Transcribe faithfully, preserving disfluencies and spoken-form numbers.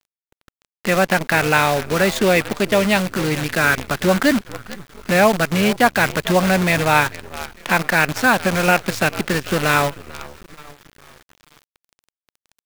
แต่ว่าทางการลาวบ่ได้ช่วยพวกเจ้ายังก็เลยมีการประท้วงขึ้นแล้วบัดนี้จากการประท้วงนั้นแม่นว่าทางการสาธารณรัฐประชาธิปไตยลาว